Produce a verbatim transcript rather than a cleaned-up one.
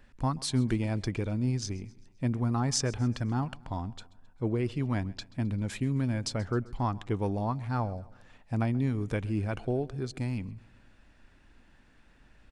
Pont soon began to get uneasy, and when I said hunt him out, Pont, away he went, and in a few minutes I heard Pont give a long howl, and I knew that he had hold his game.